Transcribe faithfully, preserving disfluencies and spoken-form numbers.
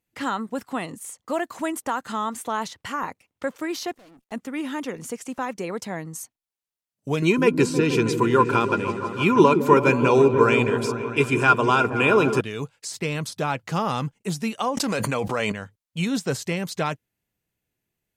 come with Quince. Go to quince.com slash pack for free shipping and three sixty-five day returns. When you make decisions for your company, you look for the no-brainers. If you have a lot of mailing to do, Stamps dot com is the ultimate no-brainer. Use the Stamps dot com